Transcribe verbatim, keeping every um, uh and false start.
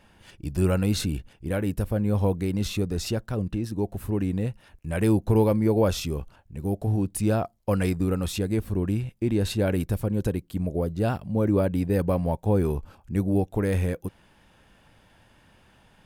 Ithurano ici irarĩ itabanio honge-inĩ ciothe cia counties gũkũ bũrũri-inĩ, na rĩu kũrũgamio gwacio nĩ gũkũhutia ona ithurano cia gĩbũrũri iria cirarĩ itabanio tarĩki mũgwanja mweri wa Dithemba mwaka ũyũ, nĩguo kũrehe